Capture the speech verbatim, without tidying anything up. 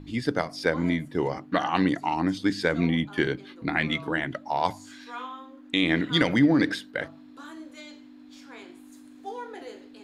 he's about seventy to, a, I mean, honestly, seventy to ninety grand off. And, you know, we weren't expecting